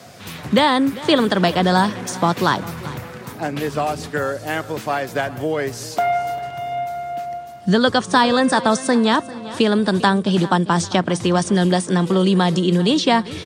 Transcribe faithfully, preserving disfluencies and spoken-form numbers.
Dan film terbaik adalah Spotlight. And this Oscar amplifies that voice. The Look of Silence atau Senyap, film tentang kehidupan pasca peristiwa seribu sembilan ratus enam puluh lima di Indonesia